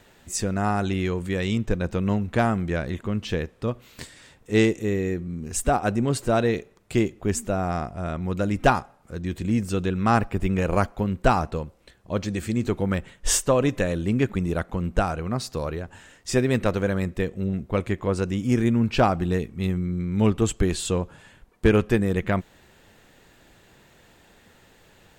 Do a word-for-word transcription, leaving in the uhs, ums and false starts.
tradizionali o via internet non cambia il concetto e eh, sta a dimostrare che questa uh, modalità di utilizzo del marketing raccontato, oggi definito come storytelling, quindi raccontare una storia, sia diventato veramente un qualche cosa di irrinunciabile eh, molto spesso per ottenere campagne